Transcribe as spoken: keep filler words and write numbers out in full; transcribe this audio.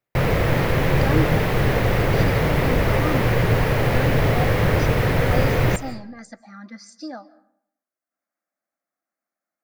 Weighs the same as a pound of steel.